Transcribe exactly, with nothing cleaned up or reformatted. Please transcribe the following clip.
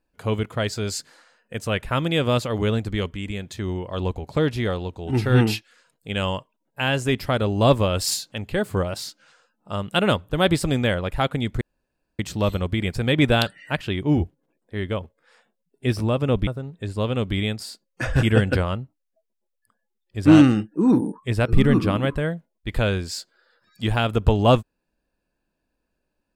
COVID crisis. It's like, how many of us are willing to be obedient to our local clergy, our local mm-hmm. church, you know, as they try to love us and care for us? Um, I don't know. There might be something there. Like, how can you pre- preach love and obedience? And maybe that actually, ooh, here you go. Is love and obedience, is love and obedience Peter and John? Is that, mm, ooh, is that Peter ooh. and John right there? Because you have the beloved